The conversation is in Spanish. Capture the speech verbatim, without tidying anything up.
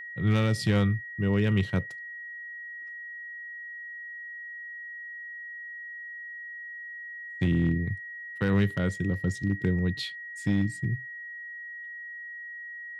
La oración, me voy a mi jato. Sí, fue muy fácil, la facilité mucho. Sí, sí.